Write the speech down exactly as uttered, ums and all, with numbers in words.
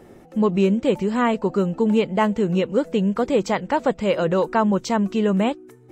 Một biến thể thứ hai của cường cung hiện đang thử nghiệm ước tính có thể chặn các vật thể ở độ cao một trăm ki lô mét.